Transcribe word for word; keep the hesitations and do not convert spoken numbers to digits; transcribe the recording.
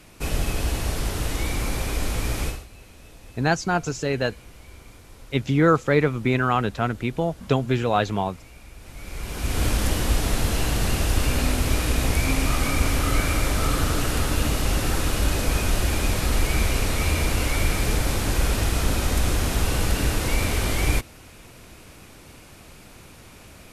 And that's not to say that if you're afraid of being around a ton of people, don't visualize them all.